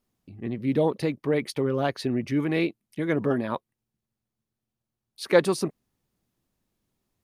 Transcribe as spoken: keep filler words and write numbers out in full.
And if you don't take breaks to relax and rejuvenate, you're going to burn out. Schedule some